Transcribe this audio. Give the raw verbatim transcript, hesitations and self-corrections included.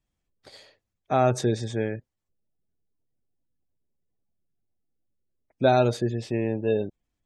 Ah, sí, sí, sí. Claro, sí, sí, sí. De,